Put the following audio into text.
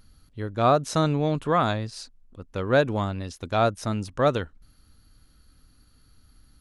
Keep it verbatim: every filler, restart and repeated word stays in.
Your godson won't rise, but the red one is the godson's brother.